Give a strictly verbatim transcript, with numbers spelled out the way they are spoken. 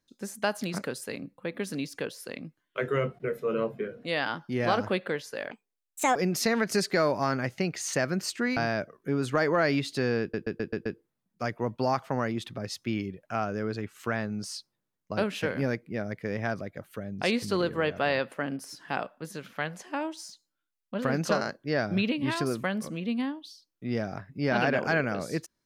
This that's an East Coast thing. Quaker's an East Coast thing. I grew up near Philadelphia. Yeah, yeah, a lot of Quakers there. So in San Francisco, on I think seventh Street, uh, it was right where I used to, uh, uh, uh, like a block from where I used to buy Speed. Uh, there was a Friends. Like, oh sure. You know, like yeah, like they had like a Friends. I used to live right by a Friend's house. Was it a Friend's house? What is Friends, it called? Uh, yeah. Meeting house. Live... Friends meeting house. Yeah, yeah. I don't I know. Don't, I don't know. It's